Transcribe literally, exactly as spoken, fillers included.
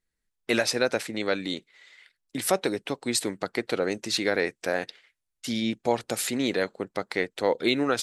e la serata finiva lì. Il fatto che tu acquisti un pacchetto da venti sigarette ti porta a finire quel pacchetto e in una